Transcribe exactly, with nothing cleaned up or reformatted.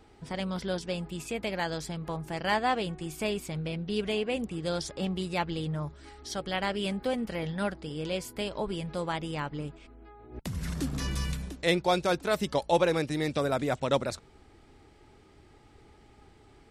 Alcanzaremos los veintisiete grados en Ponferrada, veintiséis en Bembibre y veintidós en Villablino. Soplará viento entre el norte y el este o viento variable. En cuanto al tráfico, obra y mantenimiento de la vía por obras